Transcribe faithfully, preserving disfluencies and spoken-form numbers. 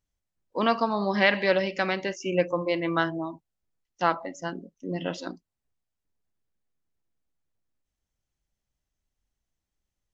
Uno como mujer biológicamente sí le conviene más, ¿no? Estaba pensando, tienes razón.